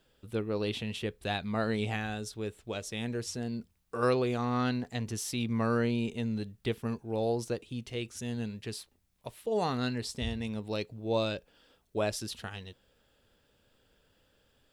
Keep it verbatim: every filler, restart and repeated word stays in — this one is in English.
the relationship that Murray has with Wes Anderson early on, and to see Murray in the different roles that he takes in, and just a full-on understanding of like what Wes is trying to do.